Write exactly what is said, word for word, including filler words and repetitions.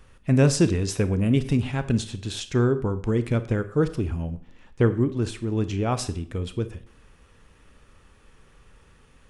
And thus it is that when anything happens to disturb or break up their earthly home, their rootless religiosity goes with it.